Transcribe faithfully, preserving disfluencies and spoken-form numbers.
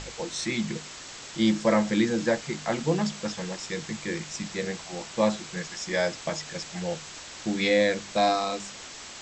de bolsillo y fueran felices, ya que algunas personas sienten que si tienen como todas sus necesidades básicas como cubiertas,